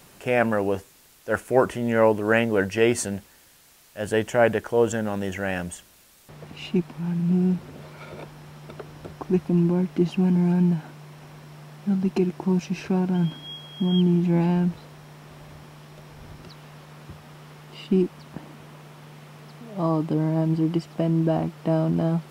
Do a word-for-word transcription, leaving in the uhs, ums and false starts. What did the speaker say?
camera with their fourteen-year-old Wrangler, Jason, as they tried to close in on these rams. Sheep on the move. Click and Bart just went around the hill to get a closer shot on one of these rams. Sheep. All the rams are just bent back down now.